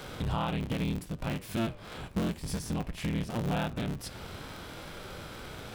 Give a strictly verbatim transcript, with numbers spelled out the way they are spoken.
hard in getting into the paint for really consistent opportunities, allowed them to